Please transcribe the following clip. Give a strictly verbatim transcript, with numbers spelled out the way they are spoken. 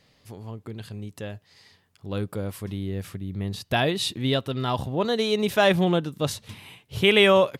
van kunnen genieten. Leuk uh, voor, die, uh, voor die mensen thuis. Wie had hem nou gewonnen die Indy vijfhonderd? Dat was Helio